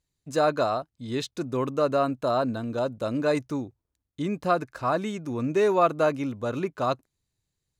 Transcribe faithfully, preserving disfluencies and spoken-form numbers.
ಜಾಗ ಎಷ್ಟ್ ದೊಡ್ದದ ಅಂತ ನಂಗ ದಂಗಾಯ್ತು. ಇಂಥಾದ್ ಖಾಲಿ ಇದ್ ಒಂದೇ ವಾರ್ದಾಗ್ ಇಲ್ಲ್ ಬರ್ಲಿಕ್ ಆಗ್ತದ?!